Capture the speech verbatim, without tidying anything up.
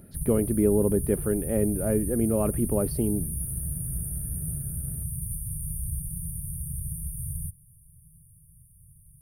It's going to be a little bit different, and I, I mean, a lot of people I've seen